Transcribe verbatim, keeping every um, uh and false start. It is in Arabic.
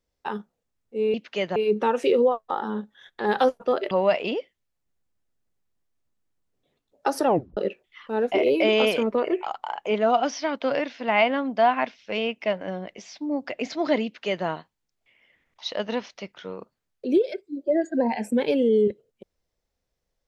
إيه غريب كده. إيه تعرفي ايه هو آه، آه، أسرع طائر هو ايه؟ أسرع طائر تعرفي آه، ايه آه، أسرع طائر آه، اللي هو اسرع طائر في العالم ده، عارفاه، كان آه، اسمه ك- اسمه غريب كده، مش قادرة افتكره. ليه اسم كده شبه أسماء